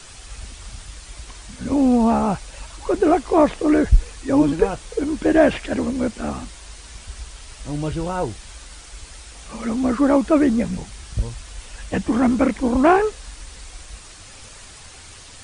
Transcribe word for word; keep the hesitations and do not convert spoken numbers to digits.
Nu har quando la costole io un, un pedescaro un metà. Non mesurau? No mesurau te venyem. Oh. E tornant per tornar